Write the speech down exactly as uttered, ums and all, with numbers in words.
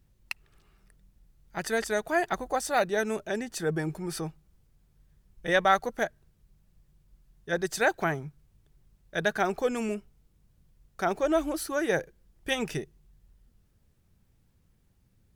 Akyerɛkyerɛ kwan akokɔsradeɛ no ani kyerɛ benkum so. Ɛyɛ baako pɛ. Yɛde kyerɛ kwan. Ɛda kanko no mu. Kanko no ahosuo yɛ pinki.